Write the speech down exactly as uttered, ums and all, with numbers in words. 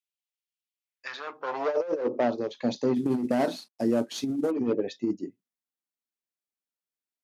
És el període del pas dels castells militars a llocs símbol i de prestigi.